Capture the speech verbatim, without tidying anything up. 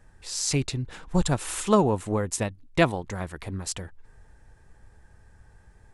Satan, what a flow of words that devil driver can muster.